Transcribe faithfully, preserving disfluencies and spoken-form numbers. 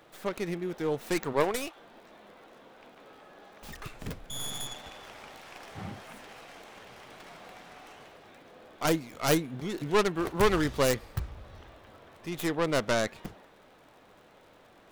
Fucking hit me with the old fakeroni. I, I, run a, run a replay. D J, run that back.